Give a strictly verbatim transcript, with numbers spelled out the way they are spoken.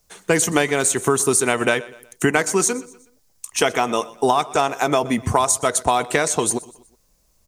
Thanks for making us your first listen every day. For your next listen, check on the Locked On M L B Prospects podcast. Host